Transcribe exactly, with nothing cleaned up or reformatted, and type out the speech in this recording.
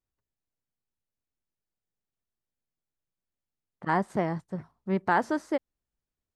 Tá certo. Me passa o seu.